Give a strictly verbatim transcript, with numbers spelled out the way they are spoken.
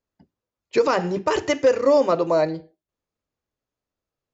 Giovanni parte per Roma domani.